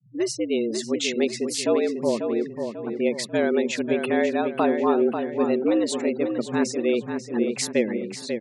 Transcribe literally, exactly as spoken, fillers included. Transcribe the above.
This it is which makes it so important that the experiment should be carried out by one with administrative capacity and experience.